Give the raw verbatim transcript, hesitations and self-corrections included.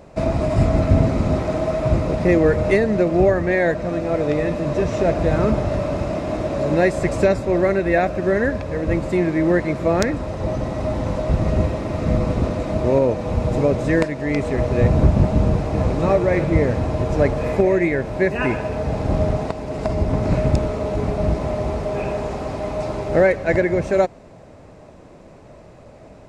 Okay, we're in the warm air coming out of the engine, just shut down. A nice successful run of the afterburner. Everything seemed to be working fine. Whoa, it's about zero degrees here today. Not right here. It's like forty or fifty. All right, I gotta go shut up.